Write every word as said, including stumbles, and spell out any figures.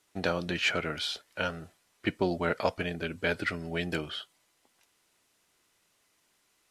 down the shutters, and people were opening their bedroom windows.